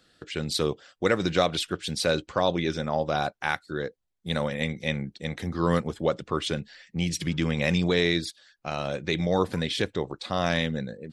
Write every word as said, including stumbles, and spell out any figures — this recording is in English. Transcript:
description. So whatever the job description says probably isn't all that accurate, you know, and, and, and congruent with what the person needs to be doing anyways. Uh, they morph and they shift over time. And